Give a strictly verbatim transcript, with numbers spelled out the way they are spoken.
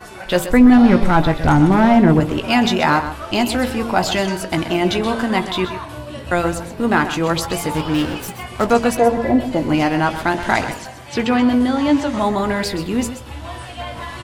Just bring them your project online or with the Angie app, answer a few questions, and Angie will connect you to pros who match your specific needs, or book a service instantly at an upfront price. So join the millions of homeowners who use